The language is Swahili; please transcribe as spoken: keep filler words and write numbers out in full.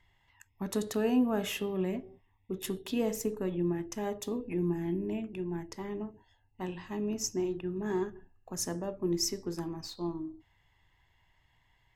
Watoto wengi wa shule huchukia siku ya Jumatatu, Jumanne, Jumatano, Alhamis na Ijumaa kwa sababu ni siku za masomo.